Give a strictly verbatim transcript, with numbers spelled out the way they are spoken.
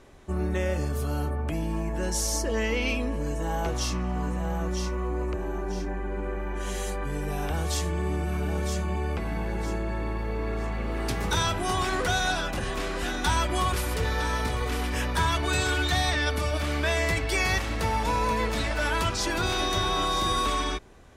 Never be the same without you, without you, without you, without you, without you, without you. I won't run, I won't fly, I will never make it without you.